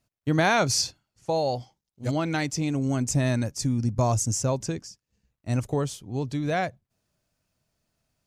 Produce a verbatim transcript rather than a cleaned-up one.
Your Mavs fall yep. one nineteen to one ten to the Boston Celtics. And, of course, we'll do that